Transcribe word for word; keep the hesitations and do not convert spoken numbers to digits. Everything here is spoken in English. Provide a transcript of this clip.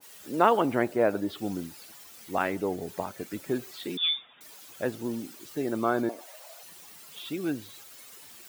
no one drank out of this woman's ladle or bucket because she, as we'll see in a moment, she was